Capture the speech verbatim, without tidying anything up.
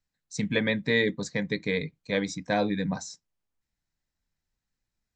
simplemente pues gente que, que ha visitado y demás.